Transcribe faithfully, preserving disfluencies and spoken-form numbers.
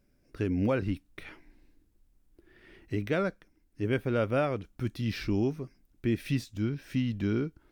très moilhic. Et Galak, et veuf lavar de petits chauves, pe fils d'eux, fille d'eux,